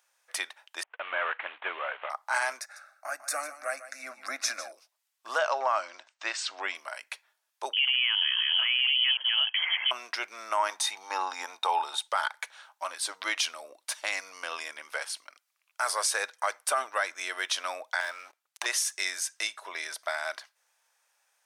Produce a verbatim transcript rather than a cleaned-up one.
this American do-over, and I don't rate the original, let alone this remake. But one hundred ninety million dollars back on its original ten million dollars investment. As I said, I don't rate the original, and this is equally as bad.